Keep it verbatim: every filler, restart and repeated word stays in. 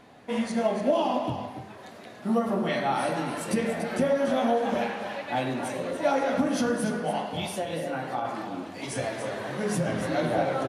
He's gonna whomp whoever wins. No, I didn't say that. Taylor's gonna hold back. I didn't say that. Yeah, I'm pretty sure he said whomp. You said it and I copied you. Exactly. Exactly.